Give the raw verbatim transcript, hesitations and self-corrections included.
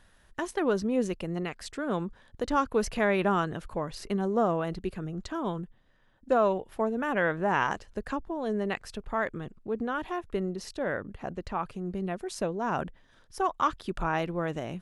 As there was music in the next room, the talk was carried on, of course, in a low and becoming tone, though, for the matter of that, the couple in the next apartment would not have been disturbed had the talking been ever so loud, so occupied were they